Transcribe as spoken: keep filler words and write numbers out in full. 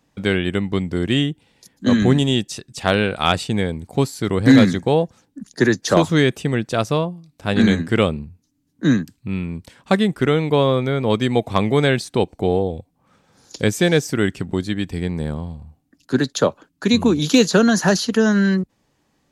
들 이런 분들이 음. 본인이 잘 아시는 코스로 해가지고 음. 그렇죠. 소수의 팀을 짜서 다니는 음. 그런 음. 음. 하긴 그런 거는 어디 뭐 광고 낼 수도 없고 에스엔에스로 이렇게 모집이 되겠네요. 그렇죠. 그리고 음. 이게 저는 사실은